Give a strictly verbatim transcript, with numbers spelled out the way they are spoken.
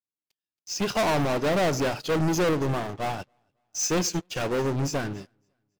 سیخ آماده رو از یخچال میذاره رو منقل، سه سوت کباب رو میزنه.